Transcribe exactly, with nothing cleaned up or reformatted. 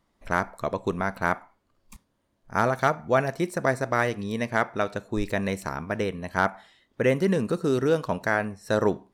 ครับขอบพระคุณมากครับเอาละครับวันอาทิตย์สบายๆอย่างนี้นะครับเราจะคุยกันในสามประเด็นนะครับประเด็นที่หนึ่งก็คือเรื่องของการสรุป